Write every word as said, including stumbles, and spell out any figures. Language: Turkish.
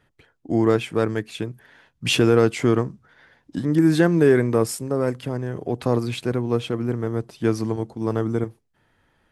Uğraş vermek için bir şeyler açıyorum. İngilizcem de yerinde aslında. Belki hani o tarz işlere bulaşabilirim. Evet, yazılımı kullanabilirim.